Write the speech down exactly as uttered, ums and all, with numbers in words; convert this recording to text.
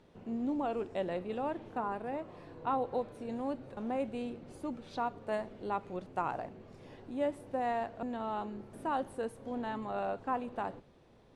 numărul elevilor care au obținut medii sub șapte la purtare. Este un salt, să spunem, calitativ.